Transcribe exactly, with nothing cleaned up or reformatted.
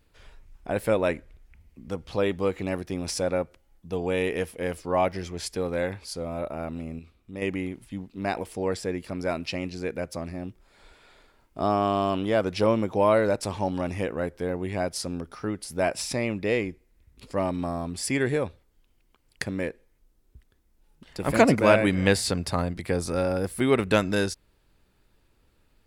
I felt like the playbook and everything was set up the way if, if Rodgers was still there. So, I, I mean, maybe if you Matt LaFleur said he comes out and changes it, that's on him. Um, yeah, the Joey McGuire, that's a home run hit right there. We had some recruits that same day from um, Cedar Hill commit. I'm kind of glad we missed some time because uh, if we would have done this